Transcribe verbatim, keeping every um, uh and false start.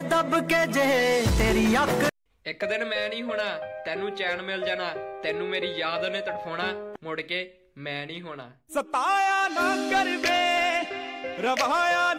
दब के जे तेरी अख एक दिन मैं नहीं होना, तेनू चैन मिल जाना, तेनू मेरी याद ने तड़फाना, मुड़ के मैं नहीं होना। सताया ना कर वे रवाया